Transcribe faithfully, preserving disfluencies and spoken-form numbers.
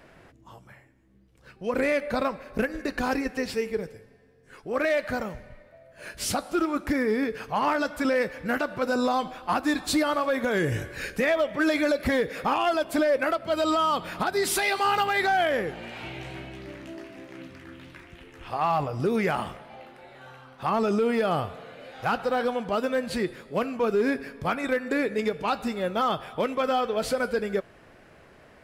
ஆமென். ஒரே கரம் ரெண்டு காரியத்தை செய்கிறது. ஒரே கரம் சத்துருவுக்கு ஆழத்திலே நடப்பதெல்லாம் அதிர்ச்சியானவைகள், தேவ பிள்ளைகளுக்கு ஆழத்திலே நடப்பதெல்லாம் அதிசயமானவைகள். ஹalleluya ஹalleluya. யாத்திராகமம் பதினஞ்சு ஒன்பது பனிரெண்டு நீங்க பாத்தீங்கன்னா ஒன்பதாவது வசனத்தை நீங்க